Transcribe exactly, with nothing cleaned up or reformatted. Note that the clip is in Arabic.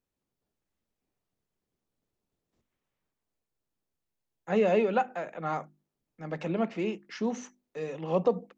ايوه ايوه، لا انا انا بكلمك في ايه، شوف آه، الغضب